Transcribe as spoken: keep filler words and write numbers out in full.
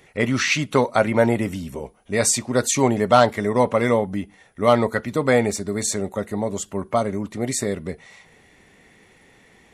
È riuscito a rimanere vivo. Le assicurazioni, le banche, l'Europa, le lobby lo hanno capito bene. Se dovessero in qualche modo spolpare le ultime riserve,